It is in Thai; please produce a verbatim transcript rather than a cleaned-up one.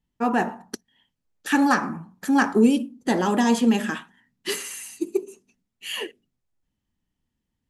ก็แบบข้างหลังข้างหลังอุ๊ยแต่เล่าได้ใช่ไหมคะ